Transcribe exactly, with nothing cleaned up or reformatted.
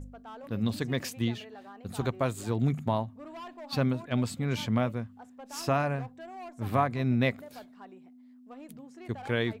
Portanto, não sei como é que se diz, portanto, sou capaz de dizê-lo muito mal. Chama, é uma senhora chamada Sarah Wagenknecht, que eu creio